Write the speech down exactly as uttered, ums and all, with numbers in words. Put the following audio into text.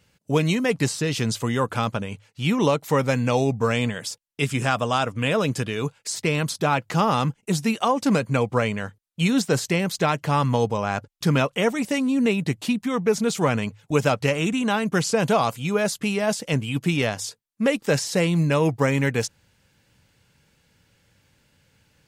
When you make decisions for your company, you look for the no-brainers. If you have a lot of mailing to do, Stamps dot com is the ultimate no-brainer. Use the Stamps dot com mobile app to mail everything you need to keep your business running with up to eighty-nine percent off U S P S and U P S. Make the same no-brainer decision.